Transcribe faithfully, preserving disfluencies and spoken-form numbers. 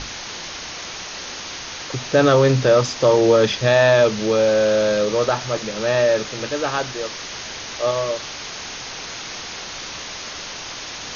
كنت انا وانت يا اسطى وشهاب و- والواد احمد جمال، كنا كذا حد يا اسطى. اه.